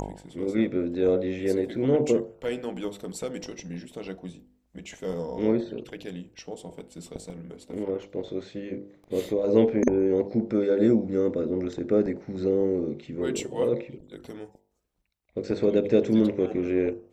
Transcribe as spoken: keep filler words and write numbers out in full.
fait que ce soit Oui, ça. bah, dire l'hygiène C'est et tout, non, pas. tu, pas une ambiance comme ça, mais tu vois, tu mets juste un jacuzzi. Mais tu fais un, un Oui, truc c'est. très quali. Je pense en fait, ce serait ça le must à faire. Ouais, je pense aussi. Bah, par exemple, euh, un couple peut y aller, ou bien, par exemple, je sais pas, des cousins euh, qui Ouais, veulent. tu Voilà, vois, qui... exactement. Faut que ça soit Euh, adapté à tout le monde, quoi, que j'ai.